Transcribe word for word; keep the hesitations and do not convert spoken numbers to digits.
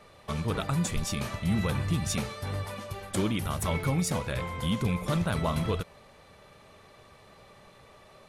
网络的安全性与稳定性，着力打造高效的移动宽带网络的。